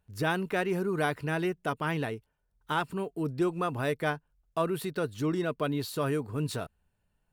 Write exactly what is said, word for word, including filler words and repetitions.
जानकारीहरू राख्नाले तपाईँलाई आफ्नो उद्योगमा भएका अरूसित जोडिन पनि सहयोग हुन्छ।